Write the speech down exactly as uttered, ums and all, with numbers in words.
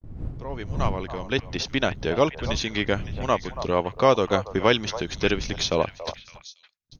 Proovi munavalge omletti spinati ja kalkunisingiga, munaputru avokaadoga või valmista üks tervislik salat.